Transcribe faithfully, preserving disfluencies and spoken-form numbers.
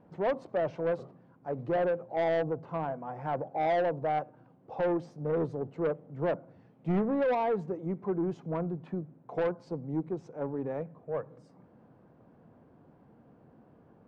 Throat specialist, I get it all the time. I have all of that post-nasal drip, drip. Do you realize that you produce one to two quarts of mucus every day? Quarts.